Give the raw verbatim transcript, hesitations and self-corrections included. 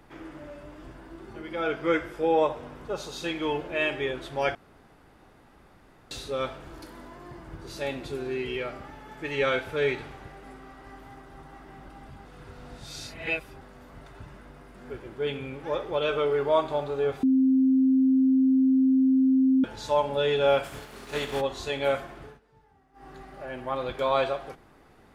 Here we go to group four, just a single ambience mic. Let's uh, descend to the uh, video feed. F. We can bring wh whatever we want onto the song leader, keyboard singer, and one of the guys up the